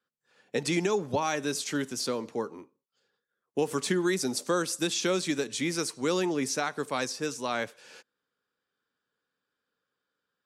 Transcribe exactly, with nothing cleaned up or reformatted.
And do you know why this truth is so important? Well, for two reasons. First, this shows you that Jesus willingly sacrificed his life